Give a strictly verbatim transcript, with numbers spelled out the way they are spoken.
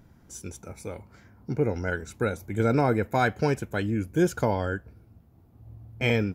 and stuff. So I'm gonna put on American Express because I know I get five points if I use this card and